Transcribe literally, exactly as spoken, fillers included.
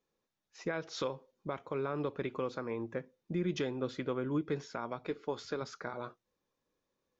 Si alzò, barcollando pericolosamente, dirigendosi dove lui pensava che fosse la scala.